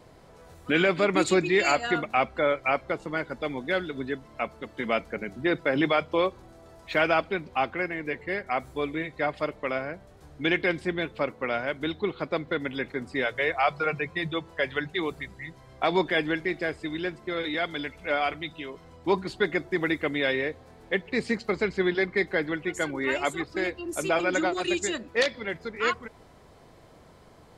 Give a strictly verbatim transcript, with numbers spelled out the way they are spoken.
नीलोफर मसूद जी, आपके आपका आपका समय खत्म हो गया, मुझे आप अपनी बात करने दीजिए। पहली बात तो शायद आपने आंकड़े नहीं देखे, आप बोल रही हैं क्या फर्क पड़ा है, मिलिटेंसी में फर्क पड़ा है, बिल्कुल खत्म पे मिलिटेंसी आ गई। आप जरा देखिए जो कैजुअलिटी होती थी, अब वो कैजुअलिटी चाहे सिविलियंस की हो या मिलिट्री आर्मी की हो, वो इस पे कितनी बड़ी कमी आई है। छियासी परसेंट सिविलियन की कैजुअलिटी कम हुई है। आप इससे अंदाजा लगा सकते हैं। एक मिनट सुनिए, एक मिनट